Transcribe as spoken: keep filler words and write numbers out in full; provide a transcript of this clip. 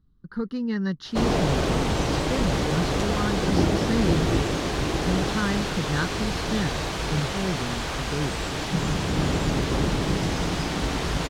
cooking and the cheese spinning must go on just the same, and time could not be spent in holding a baby.